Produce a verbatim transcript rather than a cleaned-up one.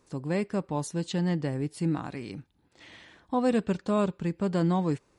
veka posvećene Devici Mariji. Ovaj repertoar pripada novoj